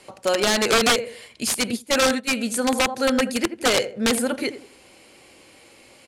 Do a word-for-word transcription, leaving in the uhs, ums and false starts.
Yani öyle işte Bihter öldü diye vicdan azaplarına girip de mezarı